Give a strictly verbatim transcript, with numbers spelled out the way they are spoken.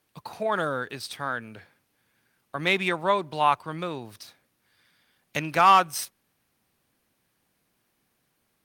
a corner is turned, or maybe a roadblock removed, and God's